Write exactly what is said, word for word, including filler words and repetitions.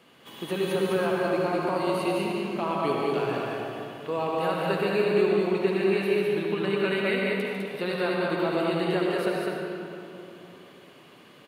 तो चलिए सबसे पहले आपको दिखाता हूँ ये चीज कहाँ पे होता है। तो आप ध्यान रखेंगे, वीडियो को पूरी देखेंगे, बिल्कुल नहीं करेंगे। चलिए मैं आपको दिखाता हूँ, ये देखिए आप जैसा